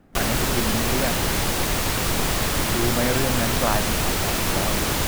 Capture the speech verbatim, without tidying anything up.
อันนี้จะกินเรื่องรู้ไหมเรื่องนั้นกลายเป็นข่าวแล้ว